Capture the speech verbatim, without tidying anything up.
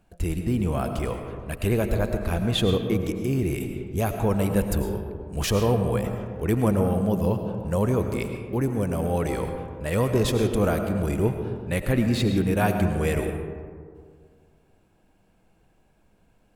tĩri thĩinĩ wakĩo na kĩrĩ gatagatĩ ka mĩcoro ĩngĩ ĩrĩ ya kona ithatũ. Mũcoro ũmwe ũrĩ mwena wa ũmotho na ũrĩa ũngĩ ũrĩ mwena wa ũrĩo, na yothe ĩcoretwo rangi mũirũ na ĩkarigicĩrio nĩ rangi mwerũ.